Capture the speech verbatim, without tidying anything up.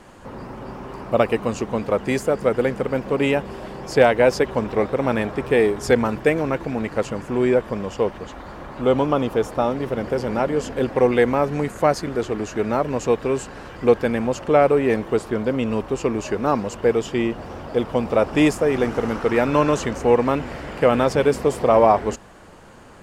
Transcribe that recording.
para que con su contratista, a través de la interventoría, se haga ese control permanente y que se mantenga una comunicación fluida con nosotros. Lo hemos manifestado en diferentes escenarios, el problema es muy fácil de solucionar, nosotros lo tenemos claro y en cuestión de minutos solucionamos, pero si el contratista y la interventoría no nos informan que van a hacer estos trabajos,